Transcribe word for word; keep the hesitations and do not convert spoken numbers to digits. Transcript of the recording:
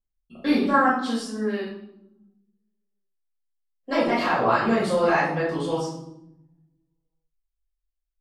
那就是那你在台湾，因为你说来这边读硕士。